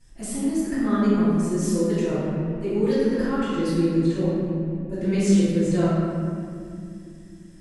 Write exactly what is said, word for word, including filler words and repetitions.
As soon as the commanding officers saw the trouble, they ordered that the cartridges be withdrawn, but the mischief was done.